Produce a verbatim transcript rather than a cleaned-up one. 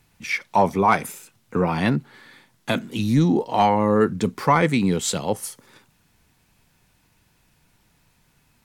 of life, Ryan, um, you are depriving yourself